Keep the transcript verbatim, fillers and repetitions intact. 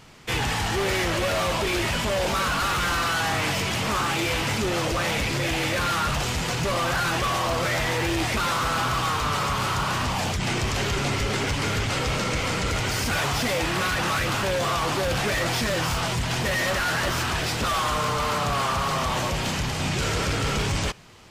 We will before my eyes, trying to wake me up, but I'm already caught. Searching my mind for all the branches that I stole.